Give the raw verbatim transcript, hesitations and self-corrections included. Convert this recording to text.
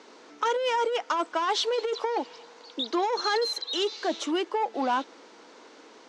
अरे अरे आकाश में देखो, दो हंस एक कछुए को उड़ा